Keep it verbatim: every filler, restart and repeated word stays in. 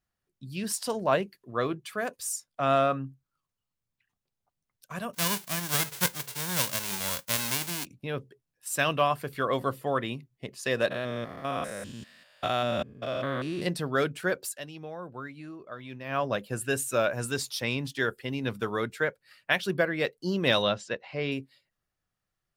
used to like road trips. Um, I don't know if I'm road trip material anymore. And maybe, you know, sound off if you're over forty. Hate to say that. Uh, uh, uh, into road trips anymore? Were you? Are you now? Like, has this uh, has this changed your opinion of the road trip? Actually, better yet, email us at hey